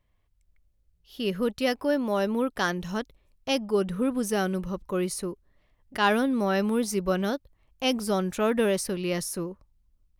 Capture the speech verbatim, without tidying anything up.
শেহতীয়াকৈ মই মোৰ কান্ধত এক গধুৰ বোজা অনুভৱ কৰিছো কাৰণ মই মোৰ জীৱনত এক যন্ত্ৰৰ দৰে চলি আছোঁ।